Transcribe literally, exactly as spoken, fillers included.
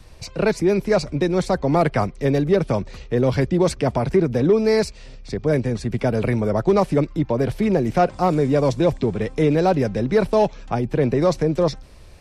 residencias de nuestra comarca. En El Bierzo, el objetivo es que a partir de lunes se pueda intensificar el ritmo de vacunación y poder finalizar a mediados de octubre. En el área del Bierzo hay treinta y dos centros